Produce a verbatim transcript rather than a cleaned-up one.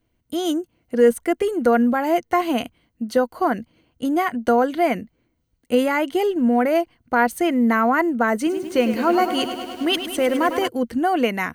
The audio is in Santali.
ᱤᱧ ᱨᱟᱹᱥᱠᱟᱹᱛᱮᱧ ᱫᱚᱱ ᱵᱟᱲᱟᱭᱮᱫ ᱛᱟᱦᱮᱸ ᱡᱚᱠᱷᱚᱱ ᱤᱧᱟᱹᱜ ᱫᱚᱞ ᱨᱮᱱ ᱮᱭᱟᱭ ᱜᱮᱞ ᱢᱚᱬᱮ ᱯᱟᱨᱥᱮᱱᱴ ᱱᱟᱣᱟᱱ ᱵᱟᱹᱡᱤᱱ ᱪᱮᱸᱜᱷᱟᱣ ᱞᱟᱹᱜᱤᱫ ᱢᱤᱫ ᱥᱮᱨᱢᱟᱛᱮ ᱩᱛᱱᱟᱹᱣ ᱞᱮᱱᱟ ᱾